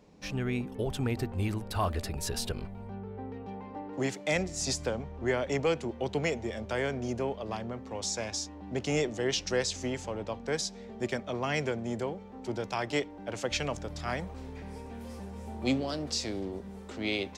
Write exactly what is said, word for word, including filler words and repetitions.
Automated needle targeting system. With End system, we are able to automate the entire needle alignment process, making it very stress-free for the doctors. They can align the needle to the target at a fraction of the time. We want to create